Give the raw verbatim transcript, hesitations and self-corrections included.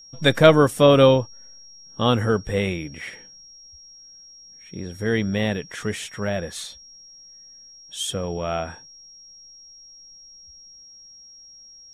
the cover photo on her page. She's very mad at Trish Stratus. So, uh...